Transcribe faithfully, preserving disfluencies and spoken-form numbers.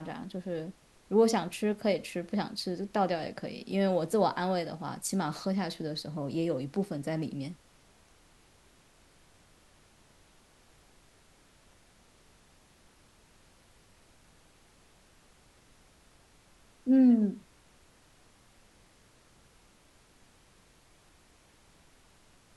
这样就是如果想吃可以吃，不想吃就倒掉也可以。因为我自我安慰的话，起码喝下去的时候也有一部分在里面。嗯，